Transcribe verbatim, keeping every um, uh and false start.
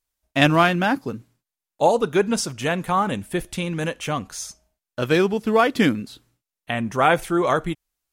And Ryan Macklin. All the goodness of Gen Con in fifteen-minute chunks. Available through iTunes. And Drive-Thru R P G.